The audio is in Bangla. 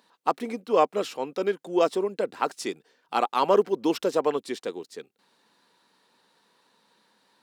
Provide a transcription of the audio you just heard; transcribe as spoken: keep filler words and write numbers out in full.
আপনি কিন্তু আপনার সন্তানের কুআচরণটা ঢাকছেন আর আমার উপর দোষটা চাপানোর চেষ্টা করছেন।